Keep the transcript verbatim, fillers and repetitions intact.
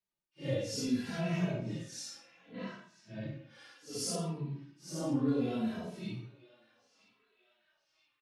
Okay, so you kind of have a mix. Okay, so some some really unhealthy,